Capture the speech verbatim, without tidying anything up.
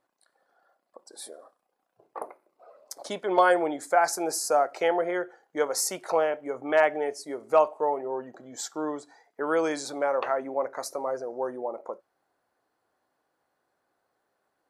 Put this here. Keep in mind when you fasten this uh, camera here, you have a C-clamp, you have magnets, you have Velcro, or you could use screws. It really is just a matter of how you want to customize it and where you want to put it.